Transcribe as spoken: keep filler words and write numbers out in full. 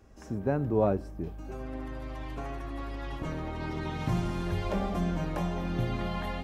Sizden dua istiyor.